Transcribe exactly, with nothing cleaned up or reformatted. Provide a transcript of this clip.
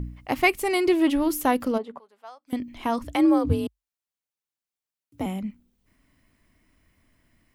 Affects an individual's psychological development, health, and well-being. Ban.